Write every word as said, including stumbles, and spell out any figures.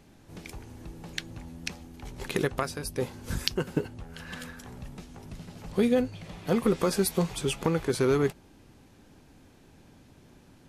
¿Qué le pasa a este? Oigan, algo le pasa a esto. Se supone que se debe...